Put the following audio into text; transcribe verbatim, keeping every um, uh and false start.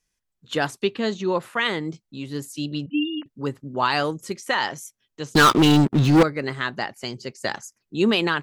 Just because your friend uses C B D with wild success does not mean you are going to have that same success. You may not